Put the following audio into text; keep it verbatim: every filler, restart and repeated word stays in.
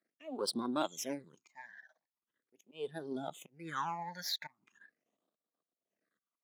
I was my mother's only child, which made her love for me all the stronger.